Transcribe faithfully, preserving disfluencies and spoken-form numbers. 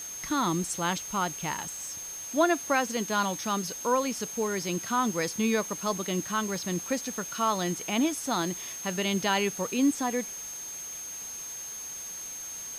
com slash podcasts. One of President Donald Trump's early supporters in Congress, New York Republican Congressman Christopher Collins, and his son have been indicted for insider